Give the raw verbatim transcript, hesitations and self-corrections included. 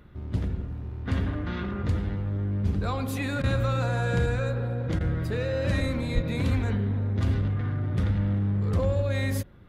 Don't you ever tell me a demon, but always